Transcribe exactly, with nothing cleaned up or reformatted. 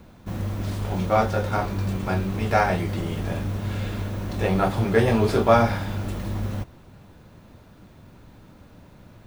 ผมก็จะทำมันไม่ได้อยู่ดีแต่แต่อย่างน้อยผมก็ยังรู้สึกว่า